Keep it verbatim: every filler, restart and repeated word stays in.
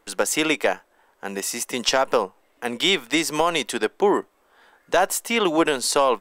basilica and the Sistine Chapel and give this money to the poor. That still wouldn't solve